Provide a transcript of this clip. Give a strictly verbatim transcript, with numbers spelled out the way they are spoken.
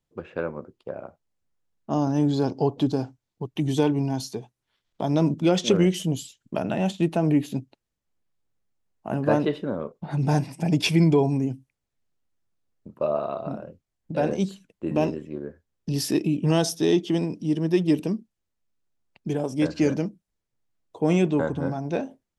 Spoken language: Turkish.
Başaramadık ya. Aa, ne güzel. ODTÜ'de. ODTÜ güzel bir üniversite. Benden yaşça Evet. büyüksünüz. Benden yaşça cidden büyüksün. Hani Kaç ben yaşına o? ben ben iki bin doğumluyum. Vay. Ben ilk Evet. ben Dediğiniz gibi. lise üniversiteye iki bin yirmide girdim. Biraz Hı geç hı. girdim. Konya'da Hı okudum hı. ben de.